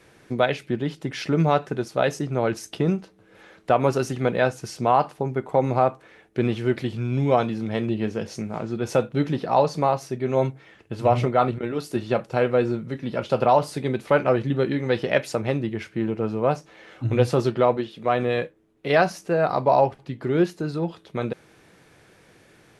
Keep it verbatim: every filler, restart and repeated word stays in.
zum Beispiel richtig schlimm hatte, das weiß ich noch als Kind. Damals, als ich mein erstes Smartphone bekommen habe, bin ich wirklich nur an diesem Handy gesessen. Also das hat wirklich Ausmaße genommen. Das war schon Mhm. gar nicht mehr lustig. Ich habe teilweise wirklich, anstatt rauszugehen mit Freunden, habe ich lieber irgendwelche Apps am Handy gespielt oder sowas. Und Mhm. das war so, glaube ich, meine erste, aber auch die größte Sucht. Mein